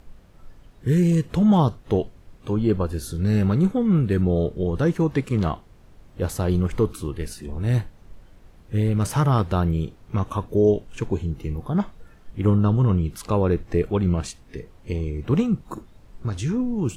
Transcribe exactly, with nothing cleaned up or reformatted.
えー、トマトといえばですね、まあ、日本でも代表的な野菜の一つですよね。えー、まあ、サラダに、まあ、加工食品っていうのかな。いろんなものに使われておりまして、えー、ドリンク、まあ、ジュー